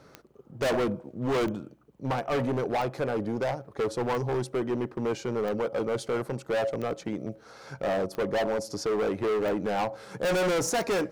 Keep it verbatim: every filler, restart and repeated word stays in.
that would, would my argument, why can I do that? Okay, so one, the Holy Spirit gave me permission, and I, went, and I started from scratch. I'm not cheating. Uh, that's what God wants to say right here, right now. And then the second